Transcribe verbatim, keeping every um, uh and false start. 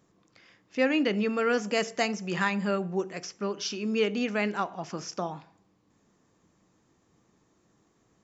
fearing the numerous gas tanks behind her would explode she immediately ran out of her stall